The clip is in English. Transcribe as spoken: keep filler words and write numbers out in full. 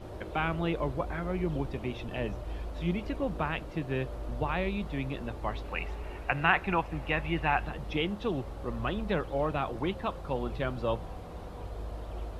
your family, or whatever your motivation is. So you need to go back to the why are you doing it in the first place? And that can often give you that, that gentle reminder or that wake-up call in terms of,